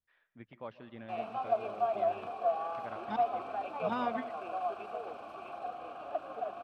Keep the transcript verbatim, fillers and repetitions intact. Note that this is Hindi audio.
विकी कौशल जी ने उनका जो दिया है, अगर आपने देखा। हाँ अभी